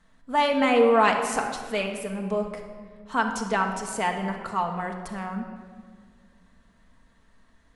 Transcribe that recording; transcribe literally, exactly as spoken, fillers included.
They may write such things in a book, Humpty Dumpty said in a calmer tone.